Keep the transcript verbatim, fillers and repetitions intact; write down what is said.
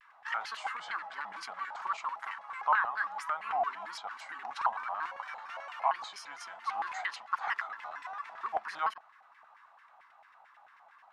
感是出现比较明显的一个脱手感，当然五三六零想去流畅的来回，二零七四简直确实不太可能。如果不是要求